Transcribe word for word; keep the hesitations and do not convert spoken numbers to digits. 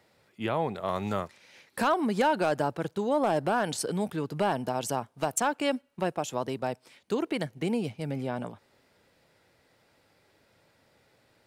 Jauna Anna. Kam jāgādā par to, lai bērns nokļūtu bērndārzā? Vecākiem vai pašvaldībai? Turpina Dinija Jemeļjānova.